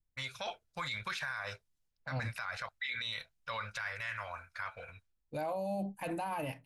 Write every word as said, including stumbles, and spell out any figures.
มีครบผู้หญิงผู้ชายถ้าเป็นอ่าสายช้อปปิ้งนี่โดนใจแน่นอนครับผมแล้วแพนด้าเนี่ย